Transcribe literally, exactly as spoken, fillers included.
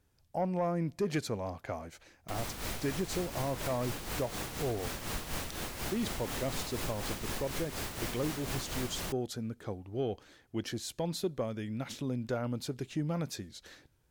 Online Digital Archive at digital archive dot org. These podcasts are part of the project The Global History of Sport in the Cold War, which is sponsored by the National Endowment of the Humanities,